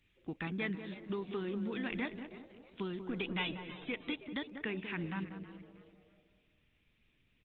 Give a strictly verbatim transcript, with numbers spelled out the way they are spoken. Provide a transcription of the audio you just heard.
của cá nhân đối với mỗi loại đất. Với quy định này, diện tích đất cây hàng năm